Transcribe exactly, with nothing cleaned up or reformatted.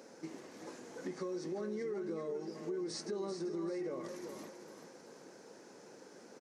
Because one year ago, we were still under the radar.